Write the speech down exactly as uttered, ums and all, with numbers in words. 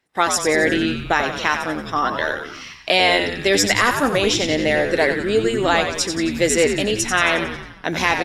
Prosperity by Catherine Ponder. And there's an affirmation in there that I really like to revisit anytime I'm having